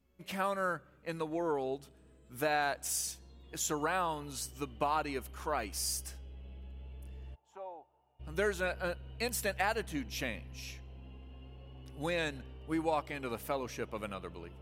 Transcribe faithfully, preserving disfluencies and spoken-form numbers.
encounter in the world that surrounds the body of Christ. So there's an instant attitude change when we walk into the fellowship of another believer.